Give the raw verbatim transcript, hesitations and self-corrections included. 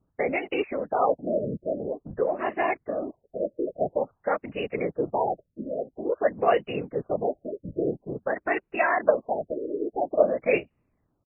Penalty shootout में चलिए दो हजार चौबीस एफ ए कप जीतने के बाद फुटबॉल टीम के सदस्य गोलकीपर पर प्यार बरसाते हुए थे।